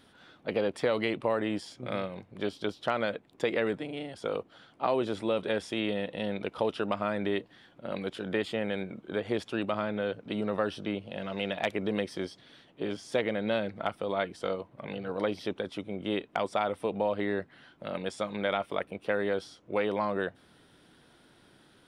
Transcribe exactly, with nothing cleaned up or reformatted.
like at a tailgate parties, mm-hmm. um, just just trying to take everything in. So I always just loved S C and, and the culture behind it, um, the tradition and the history behind the, the university. And I mean, the academics is is second to none, I feel like. So, I mean, the relationship that you can get outside of football here um, is something that I feel like can carry us way longer.